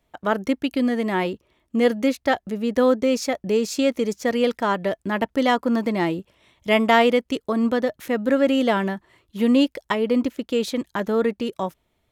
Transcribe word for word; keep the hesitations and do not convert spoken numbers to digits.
വർദ്ധിപ്പിക്കുന്നതിനായി നിർദ്ദിഷ്ട വിവിധോദ്ദേശ ദേശീയ തിരിച്ചറിയൽ കാർഡ് നടപ്പിലാക്കുന്നതിനായി രണ്ടായിരത്തി ഒൻപത് ഫെബ്രുവരിയിലാണ് യുണീക് ഐഡന്റിഫിക്കേഷൻ അതോറിറ്റി ഓഫ്